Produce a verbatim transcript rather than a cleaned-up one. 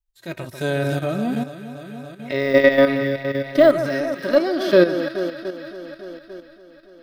אתה רוצה לדבר? כן, זה טריילר ש...